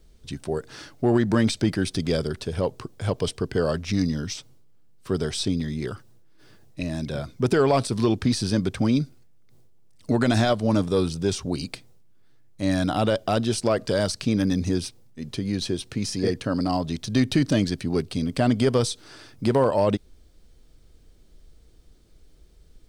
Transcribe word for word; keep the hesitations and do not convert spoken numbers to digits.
for it, where we bring speakers together to help help us prepare our juniors for their senior year. And uh, but there are lots of little pieces in between. We're going to have one of those this week, and I'd I'd just like to ask Keenan in his to use his P C A terminology to do two things, if you would, Keenan. Kind of give us give our audience